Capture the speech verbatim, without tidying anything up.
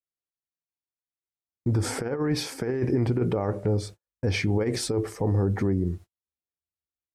The fairies fade into the darkness as she wakes up from her dream.